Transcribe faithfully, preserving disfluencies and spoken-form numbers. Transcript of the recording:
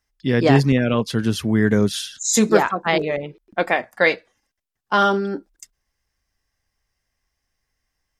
Yeah, yeah, Disney adults are just weirdos. Super yeah, fucking I agree. Okay, great. Um,